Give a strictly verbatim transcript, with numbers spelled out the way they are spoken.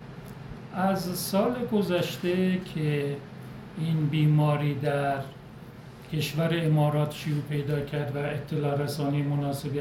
از سال گذشته که این بیماری در کشور امارات شیوع پیدا کرد و اطلاع رسانی مناسبی